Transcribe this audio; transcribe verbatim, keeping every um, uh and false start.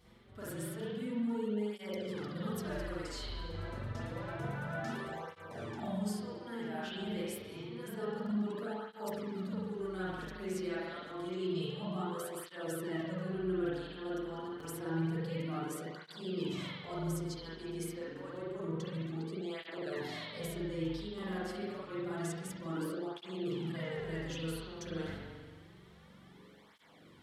За Srbiju moje ime je Ljubomir Cvetković. Ovo su najvažnije vesti. Na Zapadnom Balkanu postignuto puno napretka izjavila Mogherini. Obama se sreo sa Erdoganom na marginama dvodnevnog samita G dvadeset u Kini. Odnosi će nam biti sve bolje, poručeni Putin i Erdogan. S A D i Kina ratifikovali Pariski sporazum o klimi, vreme pretežno sunčano.